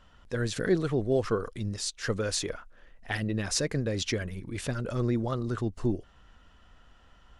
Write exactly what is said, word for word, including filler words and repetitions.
There is very little water in this traversia, and in our second day's journey we found only one little pool.